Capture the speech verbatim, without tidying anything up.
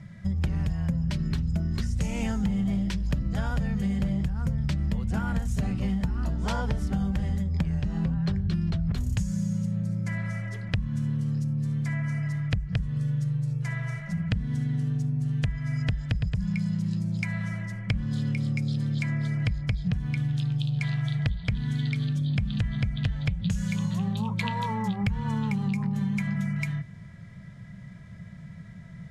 Yeah. Stay a minute, another minute. Hold on a second, I love this moment. Yeah.